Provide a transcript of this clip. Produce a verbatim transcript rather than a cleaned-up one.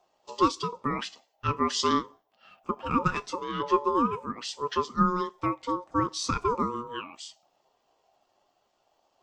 Distant burst ever seen. Compare that to the age of the universe, which is only thirteen point seven billion years.